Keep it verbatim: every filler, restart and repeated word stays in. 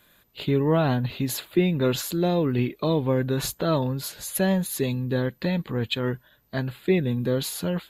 He ran his fingers slowly over the stones, sensing their temperature and feeling their surface.